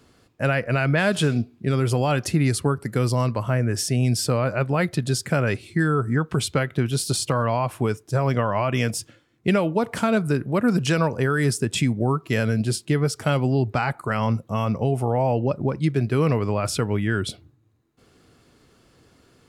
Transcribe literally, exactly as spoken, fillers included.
And I and I imagine, you know, there's a lot of tedious work that goes on behind the scenes. So I, I'd like to just kind of hear your perspective, just to start off with telling our audience, you know, what kind of the what are the general areas that you work in, and just give us kind of a little background on overall what what you've been doing over the last several years.